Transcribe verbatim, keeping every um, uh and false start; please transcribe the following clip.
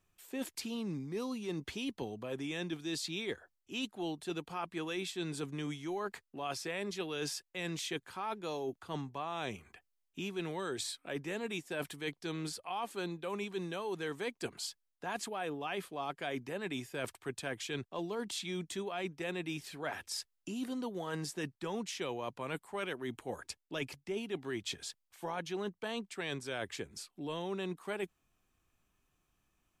fifteen million people by the end of this year, equal to the populations of New York, Los Angeles, and Chicago combined. Even worse, identity theft victims often don't even know they're victims. That's why LifeLock Identity Theft Protection alerts you to identity threats, even the ones that don't show up on a credit report, like data breaches, fraudulent bank transactions, loan and credit